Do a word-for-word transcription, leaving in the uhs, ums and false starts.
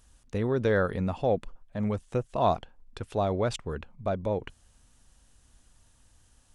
They were there in the hope and with the thought to fly westward by boat.